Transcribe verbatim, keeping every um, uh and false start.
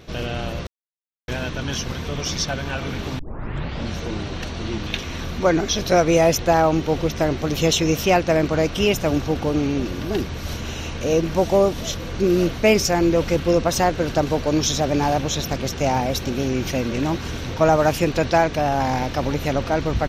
para tamén, sobre todo, se saben algo de como bueno, eso todavía está un pouco, está en Policía Judicial tamén por aquí, está un pouco, bueno, eh, un pouco pensan do que pudo pasar, pero tampouco non se sabe nada pues, hasta que estea extinguido o incendio, non? Colaboración total ca, ca Policía Local por parte